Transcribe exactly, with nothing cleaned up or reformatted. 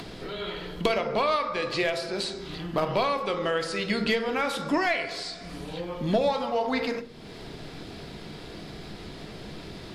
But above the justice, above the mercy, you've given us grace. More than what we can